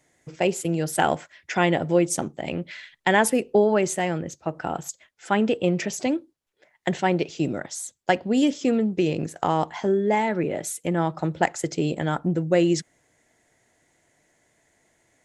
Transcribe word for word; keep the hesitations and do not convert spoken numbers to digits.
facing yourself, trying to avoid something. And as we always say on this podcast, find it interesting and find it humorous. Like, we as human beings are hilarious in our complexity and our, in the ways